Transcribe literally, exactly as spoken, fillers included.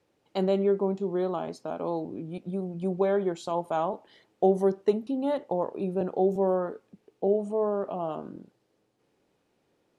And then you're going to realize that, oh, you, you, you wear yourself out overthinking it, or even over, over, um,